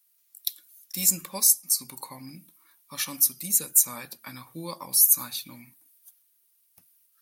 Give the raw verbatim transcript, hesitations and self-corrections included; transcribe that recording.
Diesen Posten zu bekommen, war schon zu dieser Zeit eine hohe Auszeichnung.